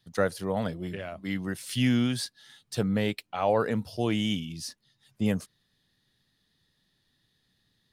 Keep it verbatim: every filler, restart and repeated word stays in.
drive-through only. We yeah. we refuse to make our employees the